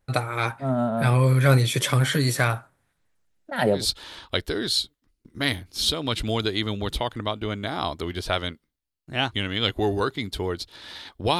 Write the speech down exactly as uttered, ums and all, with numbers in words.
打，然嗯，后让你去尝试一下。那也不，There's like there's man so much more that even we're talking about doing now that we just haven't. Yeah. You know what I mean? Like we're working towards. Why